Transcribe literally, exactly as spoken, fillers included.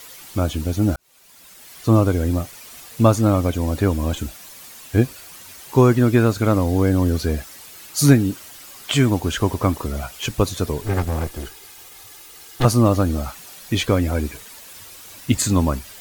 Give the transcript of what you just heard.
まあ心配すんな。そのあたりは今、松永課長が手を回しとる。え広域の警察からの応援を要請。すでに中国、四国、韓国から出発したと連絡が入っている。明日の朝には石川に入れる。いつの間に。